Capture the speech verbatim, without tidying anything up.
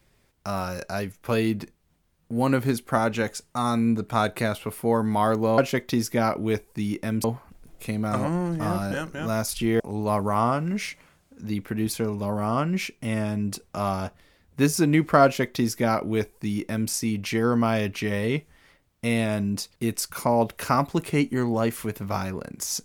Uh, I've played one of his projects on the podcast before, Marlowe. Project he's got with the M C O came out oh, yeah, uh, yeah, yeah. last year. L'Orange, the producer L'Orange, and uh, this is a new project he's got with the M C Jeremiah J, and it's called Complicate Your Life with Violence.